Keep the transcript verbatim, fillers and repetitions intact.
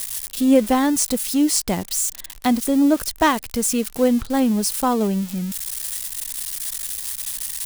He advanced a few steps, and then looked back to see if Gwynplaine was following him.